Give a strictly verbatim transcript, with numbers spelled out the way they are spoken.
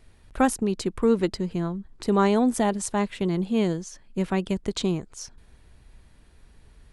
Trust me to prove it to him, to my own satisfaction and his, if I get the chance.